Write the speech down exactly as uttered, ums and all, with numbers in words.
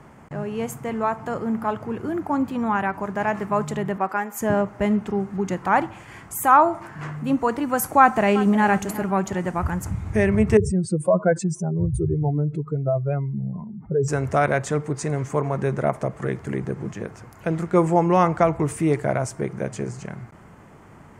Este luată în calcul în continuare acordarea de vouchere de vacanță pentru bugetari sau, dimpotrivă, scoaterea, eliminarea acestor vouchere de vacanță? Permiteți-mi să fac aceste anunțuri în momentul când avem prezentarea, cel puțin în formă de draft, a proiectului de buget. Pentru că vom lua în calcul fiecare aspect de acest gen.